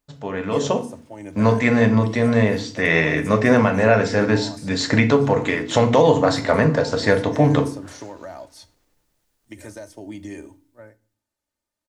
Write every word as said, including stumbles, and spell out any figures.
por el oso, no tiene, no tiene, este, no tiene manera de ser des- descrito porque son todos básicamente hasta cierto punto.